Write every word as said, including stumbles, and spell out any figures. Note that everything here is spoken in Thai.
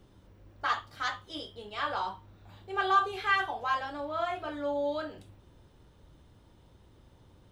ตัดคัดอีกอย่างเงี้ยเหรอนี่มันรอบที่ห้าของวันแล้วนะเว้ยบอลลูน